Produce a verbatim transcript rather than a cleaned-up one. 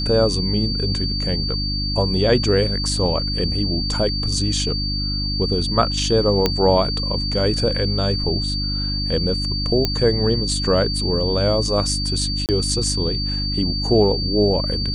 thousand men into the kingdom on the Adriatic side, and he will take possession with as much shadow of right of Gaeta and Naples, and if the poor king remonstrates or allows us to secure Sicily, he will call it war and